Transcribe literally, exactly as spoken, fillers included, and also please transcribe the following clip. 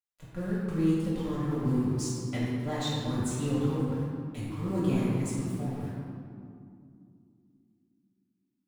The bird breathed upon her wounds, and the flesh at once healed over and grew again as before.